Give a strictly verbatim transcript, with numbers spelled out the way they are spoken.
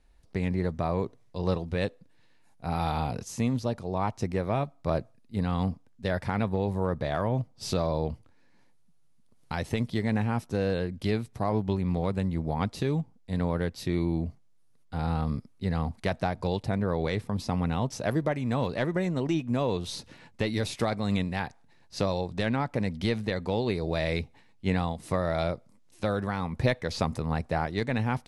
bandied about a little bit. Uh, it seems like a lot to give up, but, you know, they're kind of over a barrel. So I think you're going to have to give probably more than you want to in order to, um, you know, get that goaltender away from someone else. Everybody knows, everybody in the league knows that you're struggling in net. So they're not going to give their goalie away, you know, for a third round pick or something like that. You're going to have